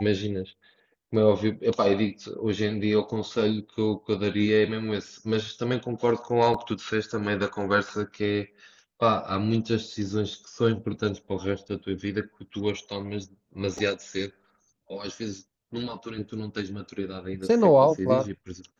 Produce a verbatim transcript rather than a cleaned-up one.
imaginas? Como é óbvio, epá, eu digo hoje em dia o conselho que eu, que eu daria é mesmo esse, mas também concordo com algo que tu disseste também da conversa, que é, pá, há muitas decisões que são importantes para o resto da tua vida que tu as tomas demasiado cedo, ou às vezes numa altura em que tu não tens maturidade ainda Sem sequer para know-how, decidir, claro.